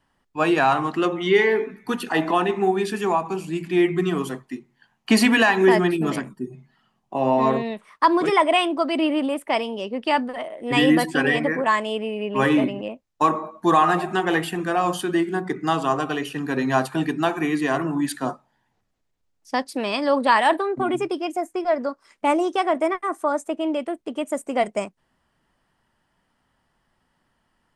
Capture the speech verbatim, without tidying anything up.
वही यार, मतलब ये कुछ आइकॉनिक मूवीज है जो वापस रिक्रिएट भी नहीं हो सकती, किसी भी लैंग्वेज में सच नहीं हो में। सकती। और हम्म। अब मुझे लग रहा है इनको भी री रिलीज करेंगे, क्योंकि अब नई रिलीज बची नहीं है तो करेंगे। पुरानी री रिलीज वही। करेंगे। और पुराना जितना कलेक्शन करा उससे देखना कितना ज्यादा कलेक्शन करेंगे, आजकल कितना क्रेज है यार मूवीज का। सच में लोग जा रहे हैं, और तुम थोड़ी सी टिकट सस्ती कर दो। पहले ये क्या करते हैं ना, फर्स्ट सेकंड डे तो टिकट सस्ती करते हैं।